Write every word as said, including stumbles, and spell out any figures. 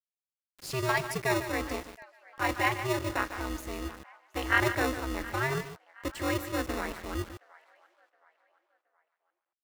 She'd like to go for a dip. I bet he'll be back home soon. They had a goat on their farm. The choice was the right one.